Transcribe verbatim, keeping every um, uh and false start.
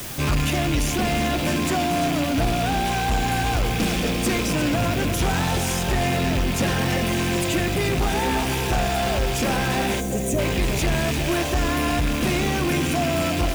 How can you slam the door? No, it takes a lot of trust and time. It could be worth a try to take a jump without